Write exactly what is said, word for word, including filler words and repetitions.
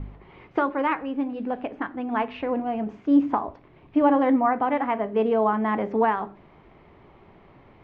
So for that reason, you'd look at something like Sherwin-Williams sea salt. If you want to learn more about it, I have a video on that as well.